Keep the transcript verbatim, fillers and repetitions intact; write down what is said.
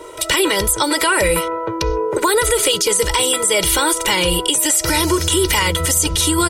Payments on the go. One of the features of A N Z FastPay is the scrambled keypad for secure